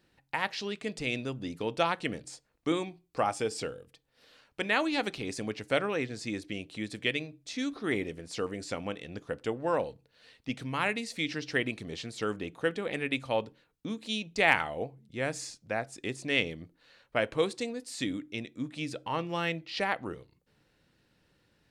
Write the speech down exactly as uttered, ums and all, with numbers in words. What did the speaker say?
actually contained the legal documents. Boom, process served. But now we have a case in which a federal agency is being accused of getting too creative in serving someone in the crypto world. The Commodities Futures Trading Commission served a crypto entity called UkiDAO, yes, that's its name, by posting the suit in Uki's online chat room.